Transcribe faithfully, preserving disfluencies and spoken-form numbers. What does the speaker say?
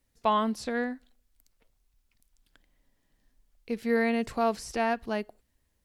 sponsor. If you're in a twelve step, like